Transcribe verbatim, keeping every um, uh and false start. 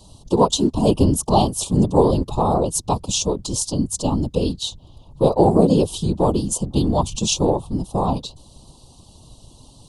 The watching pagans glanced from the brawling pirates back a short distance down the beach, where already a few bodies had been washed ashore from the fight.